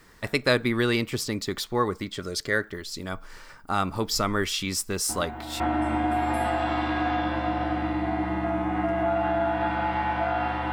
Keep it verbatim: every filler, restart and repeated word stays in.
I think that would be really interesting to explore with each of those characters. You know, um, Hope Summers, she's this like. She...